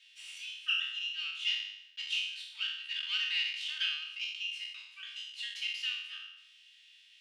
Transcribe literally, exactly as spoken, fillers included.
Safer heating option. Choose one with an automatic shut-off in case it overheats or tips over.